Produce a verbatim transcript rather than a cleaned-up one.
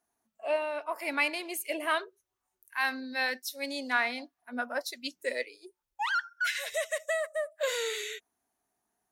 Uh, okay, my name is Ilham. I'm uh, twenty-nine. I'm about to be thirty.